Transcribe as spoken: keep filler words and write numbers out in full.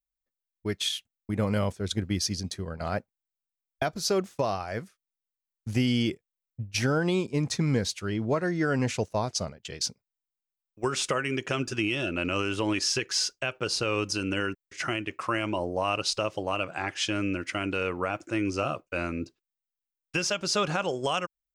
which we don't know if there's going to be a season two or not. Episode five, The Journey into Mystery. What are your initial thoughts on it, Jason? We're starting to come to the end. I know there's only six episodes and they're trying to cram a lot of stuff, a lot of action. They're trying to wrap things up. And this episode had a lot of